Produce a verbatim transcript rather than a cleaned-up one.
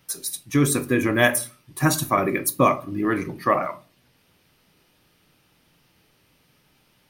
Joseph Desjardins testified against Buck in the original trial.